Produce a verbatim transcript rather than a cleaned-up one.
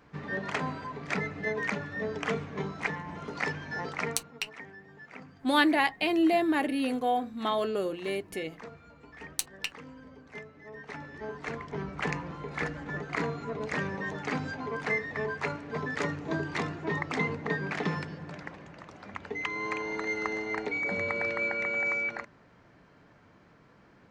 Mwanda en le maringo maolo lete.